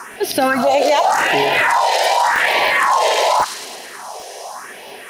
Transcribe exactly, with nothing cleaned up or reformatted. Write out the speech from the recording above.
So, yeah.